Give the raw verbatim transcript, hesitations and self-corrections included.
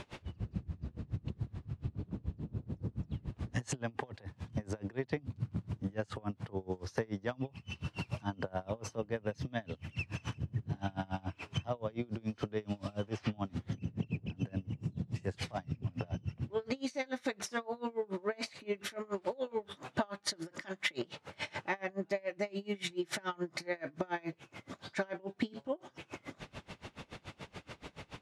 Lempote is a greeting. You just want to say jambo and uh, also get the smell. Uh, how are you doing today, uh, this morning? And then just fine on that. Well, these elephants are all rescued from all parts of the country, and uh, they're usually found uh, by tribal people.